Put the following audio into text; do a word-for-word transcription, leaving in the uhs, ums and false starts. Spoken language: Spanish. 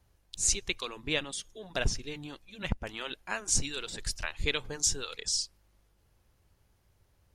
Siete colombianos, un brasileño y un español han sido los extranjeros vencedores.